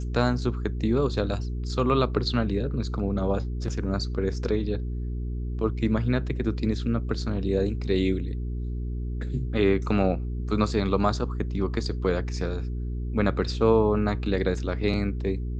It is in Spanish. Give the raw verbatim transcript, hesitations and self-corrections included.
tan subjetiva, o sea, la, solo la personalidad no es como una base de ser una superestrella. Porque imagínate que tú tienes una personalidad increíble, eh, como, pues no sé, en lo más objetivo que se pueda, que seas buena persona, que le agrades a la gente,